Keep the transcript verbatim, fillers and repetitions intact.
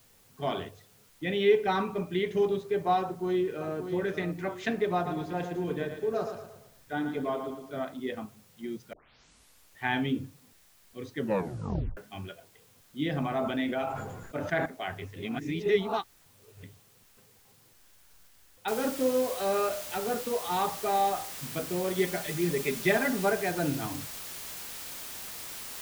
College, यानी ये काम कंप्लीट हो तो उसके बाद कोई थोड़े से इंटरप्शन के बाद दूसरा शुरू हो जाए, थोड़ा सा टाइम के बाद दूसरा ये हम यूज कर हैविंग और उसके बाद फॉर्म लगाते हैं, ये हमारा बनेगा परफेक्ट पार्टिसिपल। अगर तो अगर तो आपका बतौर ये देखिए Jared work as a noun,